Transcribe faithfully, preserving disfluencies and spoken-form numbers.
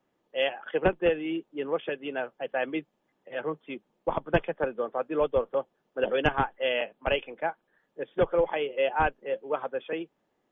khibraddeedii iyo nolosheediina ay tahay mid runtii wax badan ka tari doonto haddii loo doorto madaxweynaha maraykanka sidoo kale waxay aad uga hadashay